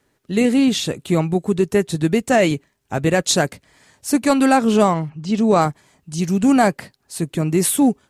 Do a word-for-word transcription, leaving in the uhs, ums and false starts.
Les riches, qui ont beaucoup de têtes de bétail, aberatsak. Ceux qui ont de l'argent, dirua, dirudunak. Ceux qui ont des sous,